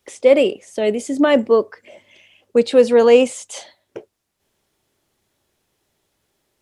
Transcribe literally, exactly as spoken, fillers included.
steady. So this is my book, which was released